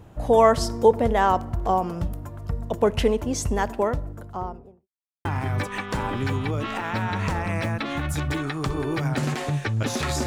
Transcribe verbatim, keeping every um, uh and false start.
Course opened up um, opportunities, network. Um, I knew what I had to do.